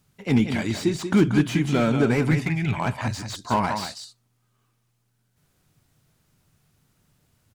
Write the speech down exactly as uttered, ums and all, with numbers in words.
In any case, it's good that you've learned that everything in life has its price.